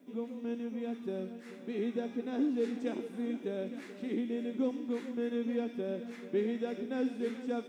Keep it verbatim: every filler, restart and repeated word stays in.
قم من بيته بيدك نزل جفيته شيل القمقم من بيته بيدك نزل جفيته